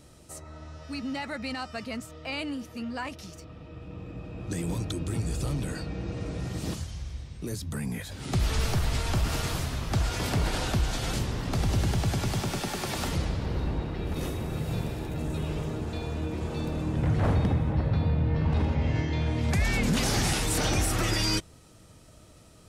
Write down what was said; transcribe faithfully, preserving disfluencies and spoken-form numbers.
We've never been up against anything like it. They want to bring the thunder. Let's bring it.